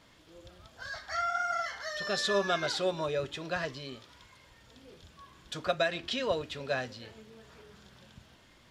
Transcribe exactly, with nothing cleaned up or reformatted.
tukasoma masomo ya uchungaji, tukabarikiwa uchungaji.